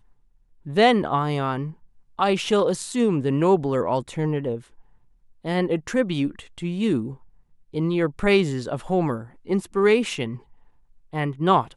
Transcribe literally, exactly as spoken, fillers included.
Then, Aion, I shall assume the nobler alternative, and attribute to you, in your praises of Homer, inspiration, and not